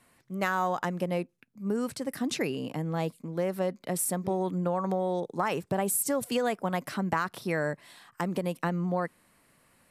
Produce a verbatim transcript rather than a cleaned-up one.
now I'm going to move to the country and like live a, a simple, normal life. But I still feel like when I come back here, I'm going to, I'm more